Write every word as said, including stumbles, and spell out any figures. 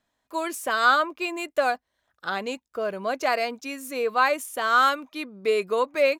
कूड सामकी नितळ आनी कर्मचाऱ्यांची जेवाय सामकी बेगोबेग.